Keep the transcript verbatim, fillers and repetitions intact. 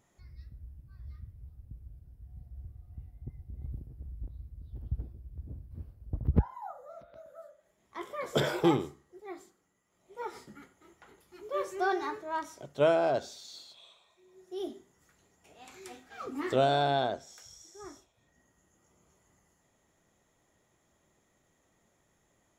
Atrás, atrás, atrás, atrás, Don, atrás. Atrás. Sí. Atrás.